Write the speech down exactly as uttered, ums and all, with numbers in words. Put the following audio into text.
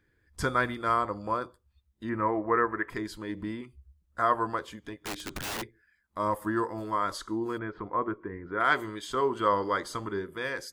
ten ninety-nine a month, you know, whatever the case may be, however much you think they should pay uh, for your online schooling and some other things. And I haven't even showed y'all like some of the advanced